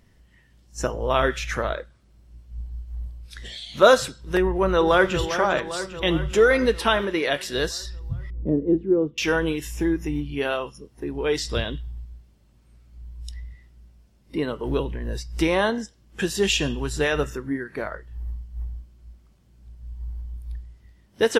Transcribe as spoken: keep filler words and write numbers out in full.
It's a large tribe. Thus, they were one of the largest tribes. And during the time of the Exodus and Israel's journey through the uh, the wasteland, you know, the wilderness, Dan's position was that of the rear guard. That's